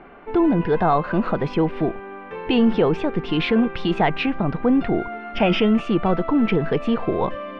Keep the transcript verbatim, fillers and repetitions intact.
都能得到很好的修复，并有效地提升皮下脂肪的温度，产生细胞的共振和激活，